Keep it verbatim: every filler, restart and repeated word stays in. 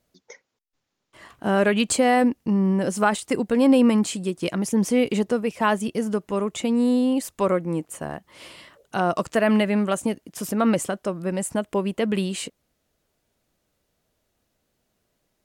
Rodiče, zvlášť ty úplně nejmenší děti, a myslím si, že to vychází i z doporučení z porodnice, o kterém nevím vlastně, co si mám myslet, to vy mi snad povíte blíž.